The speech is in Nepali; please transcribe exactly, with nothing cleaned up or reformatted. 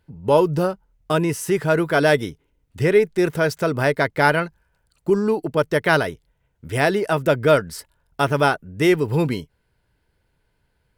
बौद्ध अनि सिखहरूका लागि धेरै तीर्थस्थल भएका कारण कुल्लु उपत्यकालाई 'भ्याली अफ द गड्स' अथवा 'देव भूमि'